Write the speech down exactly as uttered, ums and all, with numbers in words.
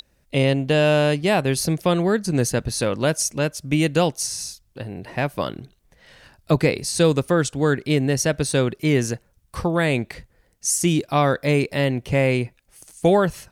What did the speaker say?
And uh, yeah, there's some fun words in this episode. Let's let's be adults and have fun. Okay, so the first word in this episode is crank, C R A N K, fourth